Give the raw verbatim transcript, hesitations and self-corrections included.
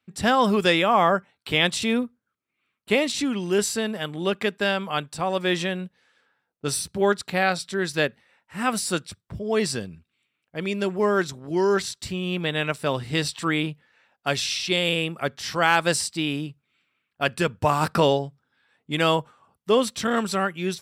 tell who they are, can't you? Can't you listen and look at them on television, the sportscasters that have such poison? I mean, the words worst team in N F L history, a shame, a travesty, a debacle, you know, those terms aren't used